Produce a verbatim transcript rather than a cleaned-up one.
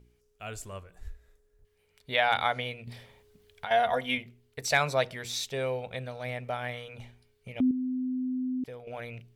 I just love it. Yeah, I mean, are you? It sounds like you're still in the land buying, you know, still wanting